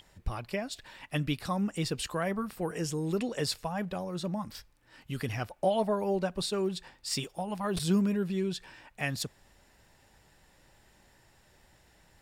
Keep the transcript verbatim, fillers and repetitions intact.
podcast and become a subscriber for as little as five dollars a month. You can have all of our old episodes, see all of our Zoom interviews, and support